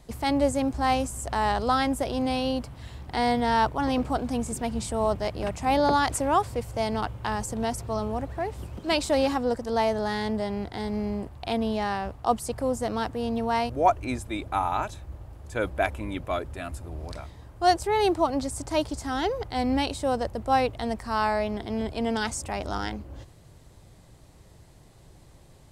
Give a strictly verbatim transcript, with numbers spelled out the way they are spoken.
Fenders in place, uh, lines that you need, and uh, one of the important things is making sure that your trailer lights are off if they're not uh, submersible and waterproof. Make sure you have a look at the lay of the land and, and any uh, obstacles that might be in your way. What is the art to backing your boat down to the water? Well, it's really important just to take your time and make sure that the boat and the car are in, in, in a nice straight line.